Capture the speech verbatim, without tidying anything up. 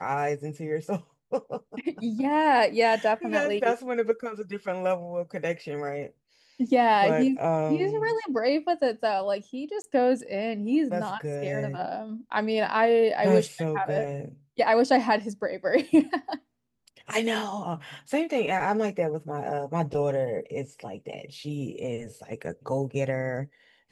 eyes into your soul. Yeah, yeah, definitely. That's, that's when it becomes a different level of connection, right? Yeah, but, he's um, he's really brave with it though. Like he just goes in. He's not good. scared of them. I mean, I I that's wish so I had good. it. Yeah, I wish I had his bravery. I know. Same thing. I, I'm like that with my uh my daughter is like that. She is like a go-getter.